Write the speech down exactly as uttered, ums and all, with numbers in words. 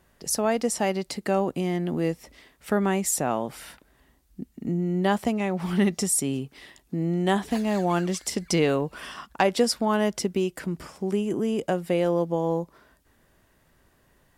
So I decided to go in with, for myself, nothing I wanted to see, nothing I wanted to do. I just wanted to be completely available